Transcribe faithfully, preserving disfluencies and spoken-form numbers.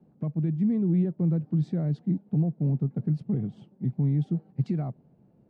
para poder diminuir a quantidade de policiais que tomam conta daqueles presos. E com isso, retirar